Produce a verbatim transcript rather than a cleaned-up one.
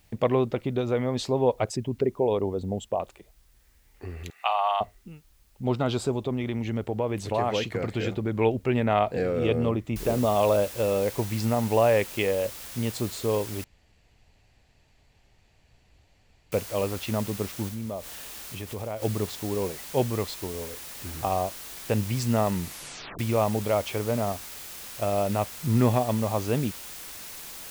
Padlo taky zajímavé slovo, ať si tu trikoloru vezmou zpátky. Mm-hmm. A možná, že se o tom někdy můžeme pobavit zvlášť, vlajkách, protože jo. to by bylo úplně na jo, jo. jednolitý téma, ale uh, jako význam vlajek je něco, co... Ale začínám to trošku vnímat, že to hraje obrovskou roli. Obrovskou roli. Mm-hmm. A ten význam bílá, modrá, červená uh, na mnoha a mnoha zemích